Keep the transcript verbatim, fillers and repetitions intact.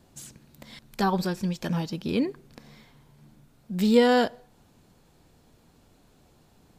Darum soll es nämlich dann heute gehen. Wir